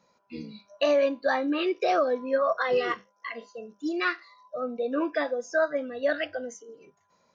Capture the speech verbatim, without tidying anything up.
Eventualmente volvió a la Argentina, donde nunca gozó de mayor reconocimiento.